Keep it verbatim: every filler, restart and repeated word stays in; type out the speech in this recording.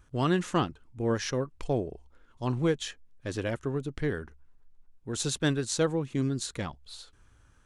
One in front bore a short pole, on which, as it afterwards appeared, were suspended several human scalps.